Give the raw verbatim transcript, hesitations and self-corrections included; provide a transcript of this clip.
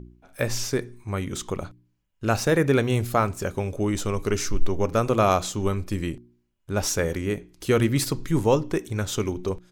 S maiuscola. La serie della mia infanzia con cui sono cresciuto guardandola su M T V. La serie che ho rivisto più volte in assoluto